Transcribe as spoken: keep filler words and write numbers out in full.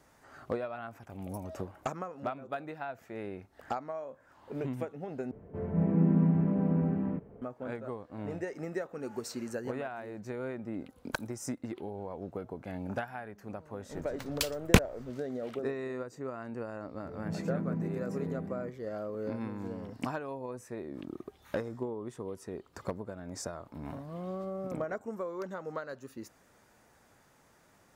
oya baramfata mu mugongo tu bandi hafi ama nkunda makontra ninde ninde yakunegosiriza oya jewe ndi ndi C E O wa Ugwego Gang ndahari tunda Porsche umuntu arondera uzenya Ugwego eh baci banje banshikira kwandikira kuri nya page yawe hariho hose ego bishobotse tukavugana ni sawa mana kumva wewe nta mu manager ufise